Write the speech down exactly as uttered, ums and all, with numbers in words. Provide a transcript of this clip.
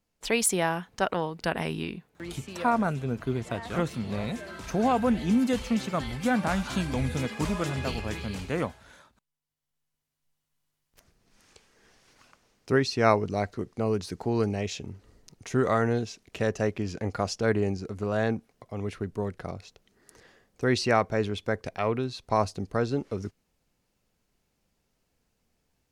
three c r dot org dot a u. 기타 만드는 그 회사죠. 그렇습니다. 네. 조합원 임재춘 씨가 무기한 단식 농성에 돌입을 한다고 밝혔는데요. three C R would like to acknowledge the Kulin Nation, true owners, caretakers and custodians of the land on which we broadcast. three C R pays respect to elders, past and present, of the